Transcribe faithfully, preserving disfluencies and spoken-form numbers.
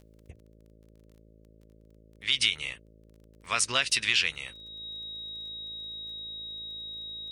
Ведение. Возглавьте движение.